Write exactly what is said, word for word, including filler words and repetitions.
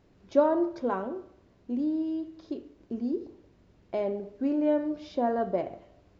John Clang Lee Kip Lee and William Shellabear